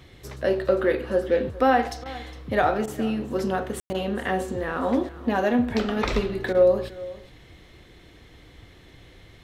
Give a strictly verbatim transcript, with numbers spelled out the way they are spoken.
like a great husband, but it obviously was not the same as now. Now that I'm pregnant with baby girl,